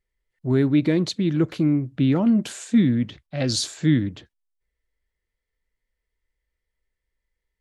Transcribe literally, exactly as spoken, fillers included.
where we're going to be looking beyond food as food.